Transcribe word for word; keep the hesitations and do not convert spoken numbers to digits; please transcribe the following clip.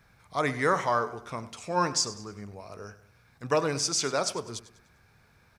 Out of your heart will come torrents of living water. And brother and sister, that's what this